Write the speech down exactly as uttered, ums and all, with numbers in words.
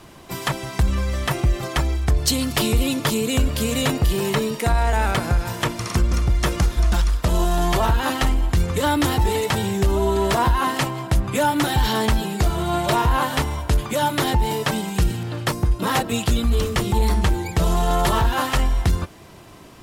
Kirin kirin kirin kirin kara. Oh why, you're my baby. Oh why, you're my honey. Oh why, you're my baby, my beginning, the end.